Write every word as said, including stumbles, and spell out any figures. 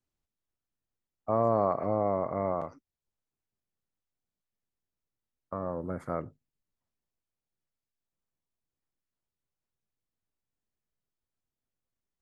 اه اه اه اه والله فعلا.